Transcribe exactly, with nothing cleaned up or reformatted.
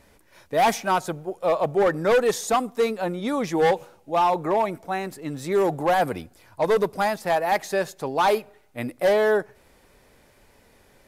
The astronauts ab- uh, aboard noticed something unusual while growing plants in zero gravity. Although the plants had access to light and air,